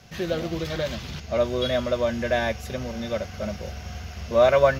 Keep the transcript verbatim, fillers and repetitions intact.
ഇതവിടെ കൂടുതൽ തന്നെ അവിടെ വീണ് നമ്മുടെ വണ്ടിയുടെ ആക്സിൽ മുറിഞ്ഞ് കിടക്കുകയാണ് ഇപ്പോൾ. വേറെ വണ്ടി